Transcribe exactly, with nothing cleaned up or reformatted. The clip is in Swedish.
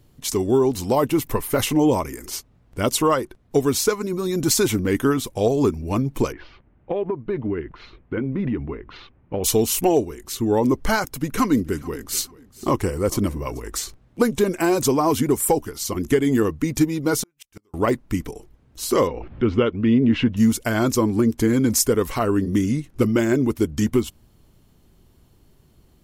It's the world's largest professional audience. That's right. Over seventy million decision makers all in one place. All the big wigs, then medium wigs. Also small wigs who are on the path to becoming big wigs. Okay, that's enough about wigs. LinkedIn Ads allows you to focus on getting your B two B message to the right people. So, does that mean you should use ads on LinkedIn instead of hiring me, the man with the deepest